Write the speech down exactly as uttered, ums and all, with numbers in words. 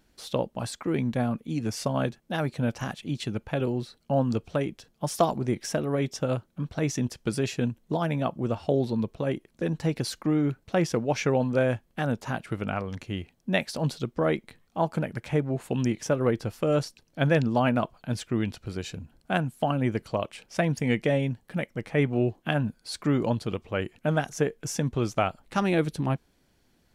Stop by screwing down either side. Now we can attach each of the pedals on the plate. I'll start with the accelerator and place into position, lining up with the holes on the plate. Then take a screw, place a washer on there and attach with an Allen key. Next onto the brake, I'll connect the cable from the accelerator first and then line up and screw into position. And finally the clutch. Same thing again, connect the cable and screw onto the plate. And that's it, as simple as that. Coming over to my